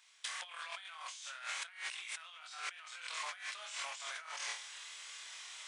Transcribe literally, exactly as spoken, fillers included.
por lo menos eh, tranquilizadoras, al menos en estos momentos. Nos alegramos.